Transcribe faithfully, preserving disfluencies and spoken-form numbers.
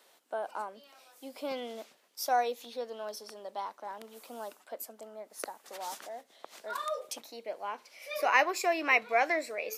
But um, you can, sorry if you hear the noises in the background, you can like put something there to stop the locker or to keep it locked. So I will show you my brother's race.